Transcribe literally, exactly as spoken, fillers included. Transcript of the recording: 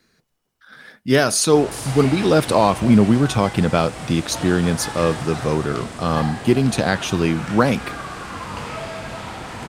Yeah, so when we left off, you know, we were talking about the experience of the voter, um, getting to actually rank